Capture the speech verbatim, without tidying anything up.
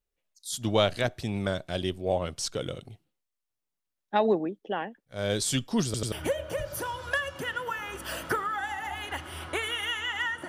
tu dois rapidement aller voir un psychologue. Ah oui, oui, clair. Euh, sur le coup, je...